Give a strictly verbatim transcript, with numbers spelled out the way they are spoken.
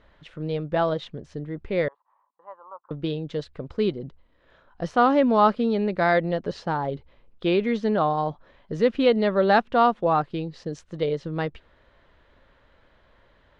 from the embellishments and repairs that had the look of being just completed. I saw him walking in the garden at the side, gaiters and all, as if he had never left off walking since the days of my